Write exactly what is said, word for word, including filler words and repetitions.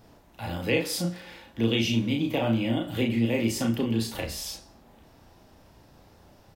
A l'inverse, le régime méditerranéen réduirait les symptômes de stress.